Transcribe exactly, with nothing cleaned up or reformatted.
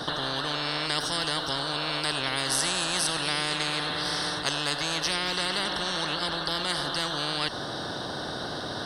خلقهن العزيز العليم الذي جعل لكم الأرض مهدا